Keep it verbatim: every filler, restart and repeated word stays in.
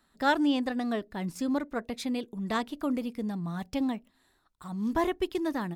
സർക്കാർ നിയന്ത്രണങ്ങൾ കൺസ്യൂമർ പ്രൊട്ടക്ഷനിൽ ഉണ്ടാക്കിക്കൊണ്ടിരിക്കുന്ന മാറ്റങ്ങൾ അമ്പരപ്പിക്കുന്നതാണ്.